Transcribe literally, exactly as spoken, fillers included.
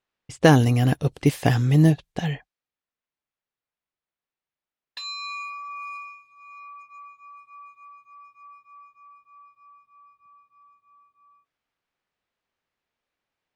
i ställningarna upp till fem minuter.